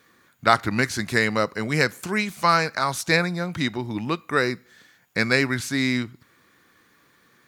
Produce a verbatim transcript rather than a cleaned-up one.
Doctor Mixon came up, and we had three fine, outstanding young people who looked great, and they received